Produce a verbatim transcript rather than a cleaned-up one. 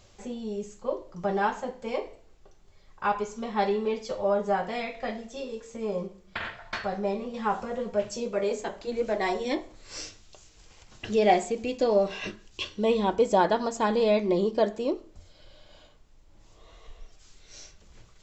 ऐसे ही इसको बना सकते हैं। आप इसमें हरी मिर्च और ज़्यादा ऐड कर लीजिए एक से, पर मैंने यहाँ पर बच्चे बड़े सबके लिए बनाई है ये रेसिपी, तो मैं यहाँ पे ज़्यादा मसाले ऐड नहीं करती हूँ।